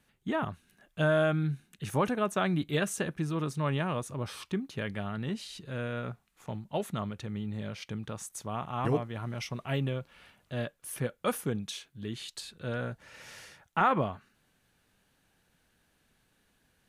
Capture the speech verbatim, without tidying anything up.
Ja, ähm, ich wollte gerade sagen, die erste Episode des neuen Jahres, aber stimmt ja gar nicht. Äh, vom Aufnahmetermin her stimmt das zwar, aber jo. wir haben ja schon eine äh, veröffentlicht. Äh, aber